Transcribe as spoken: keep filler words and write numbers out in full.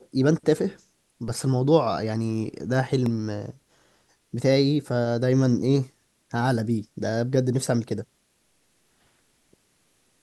يبان تافه، بس الموضوع يعني ده حلم بتاعي، فدايما ايه هعلى بيه، ده بجد نفسي اعمل كده.